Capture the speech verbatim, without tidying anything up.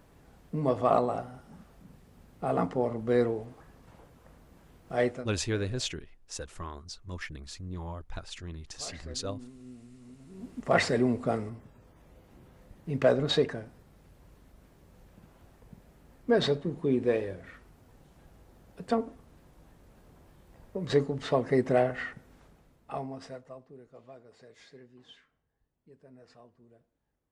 Uma vala, alam porberu. Let us hear the history, said Franz, motioning Signor Pastrini to seat himself. Faz-lhe um cano em pedra seca. Começa tu com ideias. Então, vamos ver que o pessoal que aí traz, há uma certa altura que a vaga sete serviços, e até nessa altura